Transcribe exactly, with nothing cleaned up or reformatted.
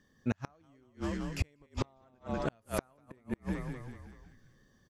and how you came upon the founding